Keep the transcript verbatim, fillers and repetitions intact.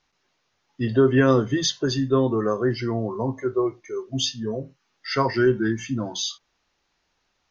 Il devient vice-président de la région Languedoc-Roussillon, chargé des finances.